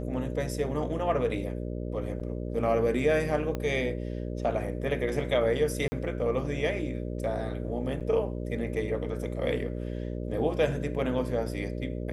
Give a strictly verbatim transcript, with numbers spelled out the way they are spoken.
como una especie, una, una barbería, por ejemplo. La barbería es algo que, o sea, a la gente le crece el cabello siempre, todos los días, y, o sea, en algún momento tienen que ir a cortarse el cabello. Me gusta ese tipo de negocios así. Estoy